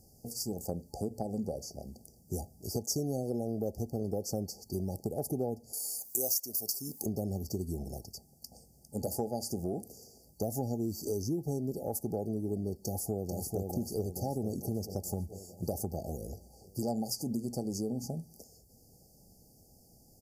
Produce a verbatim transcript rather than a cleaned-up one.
Geschäftsführer von PayPal in Deutschland. Ja, ich habe zehn Jahre lang bei PayPal in Deutschland den Markt mit aufgebaut. Erst den Vertrieb und dann habe ich die Region geleitet. Und davor warst du wo? Davor habe ich äh, Giropay mit aufgebaut und gegründet. Davor war ich bei Quick Avocado, einer E-Commerce-Plattform. Und davor bei A O L. Wie lange machst du Digitalisierung schon?